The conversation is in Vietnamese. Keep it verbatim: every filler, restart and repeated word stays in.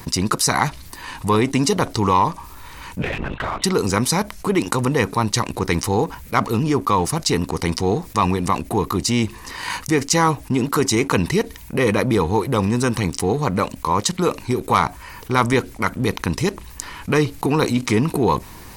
chính cấp xã. Với tính chất đặc thù đó, để nâng cao chất lượng giám sát, quyết định các vấn đề quan trọng của thành phố, đáp ứng yêu cầu phát triển của thành phố và nguyện vọng của cử tri, việc trao những cơ chế cần thiết để đại biểu Hội đồng Nhân dân thành phố hoạt động có chất lượng, hiệu quả là việc đặc biệt cần thiết. Đây cũng là ý kiến của